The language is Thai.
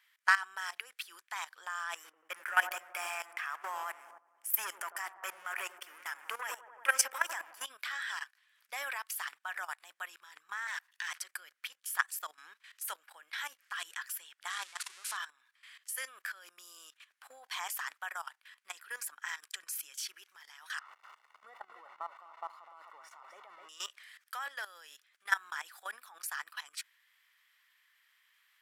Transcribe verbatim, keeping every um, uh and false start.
ตามมาด้วยผิวแตกลายเป็นรอยแดงๆถาวรเสี่ยงต่อการเป็นมะเร็งผิวหนังด้วยโดยเฉพาะอย่างยิ่งถ้าหากได้รับสารปรอดในปริมาณมากอาจจะเกิดพิษสะสมส่งผลให้ไตอักเสบได้นะคุณผู้ฟังซึ่งเคยมีผู้แพ้สารปรอดในเครื่องสำอางจนเสียชีวิตมาแล้วค่ะเมื่อตำรวจบก.ปคบ.ตรวจสอบได้ดังนี้ก็เลยนำหมายค้นของศาลแขวง